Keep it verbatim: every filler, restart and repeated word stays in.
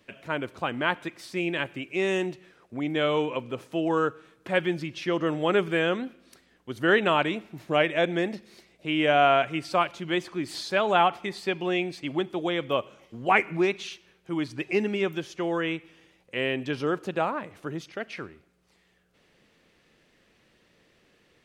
kind of climactic scene at the end. We know of the four Pevensey children. One of them was very naughty, right? Edmund. He uh, he sought to basically sell out his siblings. He went the way of the White Witch, who is the enemy of the story, and deserved to die for his treachery.